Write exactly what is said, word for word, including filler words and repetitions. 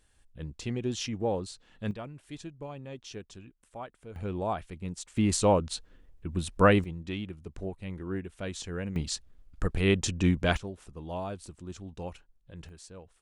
And timid as she was, and unfitted by nature to fight for her life against fierce odds, it was brave indeed of the poor kangaroo to face her enemies, prepared to do battle for the lives of little Dot and herself.